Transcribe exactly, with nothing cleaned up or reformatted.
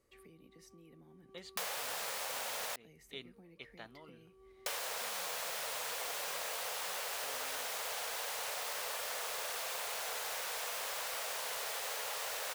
Es en etanol.